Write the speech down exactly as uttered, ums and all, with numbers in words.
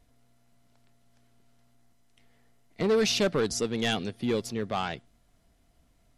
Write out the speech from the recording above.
And there were shepherds living out in the fields nearby,